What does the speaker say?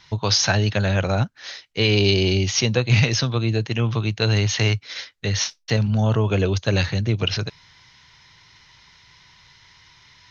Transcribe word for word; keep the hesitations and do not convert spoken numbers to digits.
un poco sádica, la verdad. Eh, siento que es un poquito, tiene un poquito de ese, de ese morbo que le gusta a la gente y por eso